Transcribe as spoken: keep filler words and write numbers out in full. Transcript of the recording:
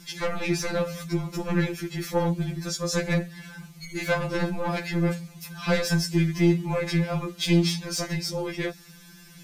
Generally is enough to, to one hundred fifty-four millimeters per second. If I want a more accurate, higher sensitivity monitoring, I would change the settings over here.